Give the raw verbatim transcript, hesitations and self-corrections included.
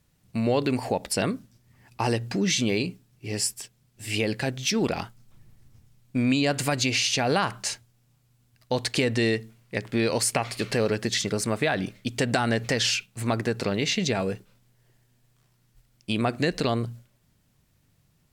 młodym chłopcem, ale później jest wielka dziura. Mija dwadzieścia lat od kiedy jakby ostatnio teoretycznie rozmawiali. I te dane też w magnetronie się działy. I magnetron